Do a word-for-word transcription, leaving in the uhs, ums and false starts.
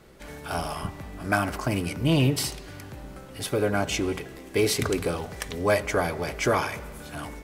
uh, amount of cleaning it needs is whether or not you would basically go wet, dry, wet, dry.